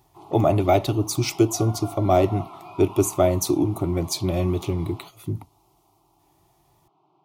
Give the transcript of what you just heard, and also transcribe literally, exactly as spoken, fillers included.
Um eine weitere Zuspitzung zu vermeiden, wird bisweilen zu unkonventionellen Mitteln gegriffen.